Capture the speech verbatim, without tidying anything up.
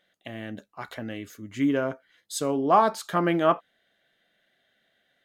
and Akane Fujita. So lots coming up.